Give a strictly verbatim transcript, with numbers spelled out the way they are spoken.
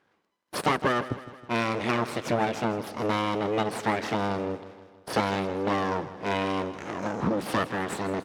step up and handle situations, and then administration saying no, and who's that person?